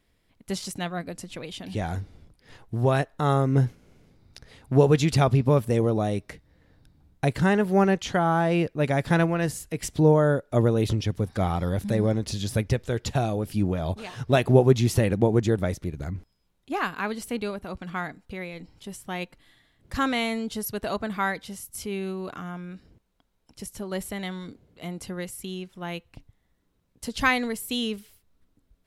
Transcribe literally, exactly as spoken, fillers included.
It's just never a good situation. Yeah. What um, what would you tell people if they were like, I kind of want to try, like, I kind of want to s- explore a relationship with God, or if mm-hmm. they wanted to just like dip their toe, if you will, yeah. like, what would you say to, what would your advice be to them? Yeah, I would just say do it with an open heart, period. Just like come in just with an open heart, just to, um, just to listen and, and to receive, like, to try and receive